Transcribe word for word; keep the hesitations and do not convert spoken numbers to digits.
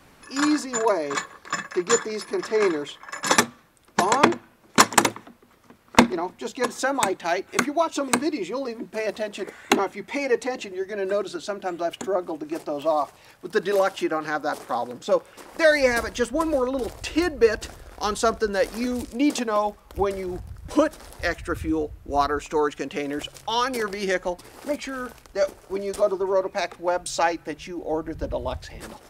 easy way to get these containers on. You know, just get it semi-tight. If you watch some of the videos, you'll even pay attention. Now, if you paid attention, you're going to notice that sometimes I've struggled to get those off. With the Deluxe, you don't have that problem. So there you have it. Just one more little tidbit on something that you need to know when you put extra fuel water storage containers on your vehicle. Make sure that when you go to the Rotopax website that you order the Deluxe handle.